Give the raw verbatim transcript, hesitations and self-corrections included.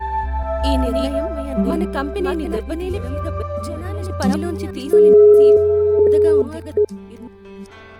ఈ నిర్ణయం మన కంపెనీని దెబ్బతీలి జనాలని పనిలోంచి తీసుకెళ్ళి ఉంది.